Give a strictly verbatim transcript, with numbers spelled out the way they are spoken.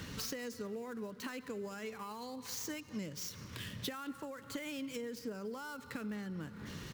says the Lord will take away all sickness. John fourteen is the love commandment.